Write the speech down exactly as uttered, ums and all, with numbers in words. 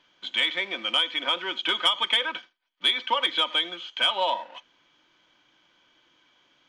Is dating in the nineteen hundreds too complicated? These twenty-somethings tell all.